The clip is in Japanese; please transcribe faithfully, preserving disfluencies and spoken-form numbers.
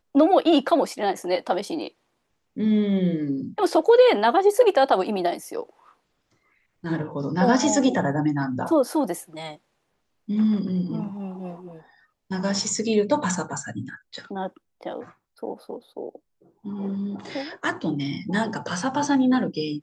のもいいかもしれないですね、試しに。うん。でもそこで流しすぎたら多分意味ないですよ。なるほど。流しすぎたらダメなんだ。そう、そうですね。うんうんうん。うんうんうん、流しすぎるとパサパサになっちゃう。なっちゃう。そうそうそう。うん、あとね、なんかパサパサになる原因っ